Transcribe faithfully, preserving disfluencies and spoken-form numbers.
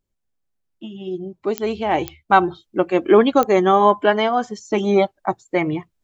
Y pues le dije, ay, vamos, lo que, lo único que no planeo es seguir abstemia.